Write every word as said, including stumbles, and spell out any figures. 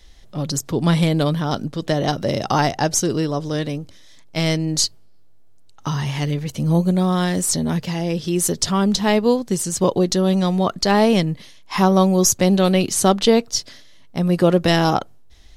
I'll just put my hand on heart and put that out there. I absolutely love learning, and I had everything organised and, okay, here's a timetable. This is what we're doing on what day and how long we'll spend on each subject. And we got about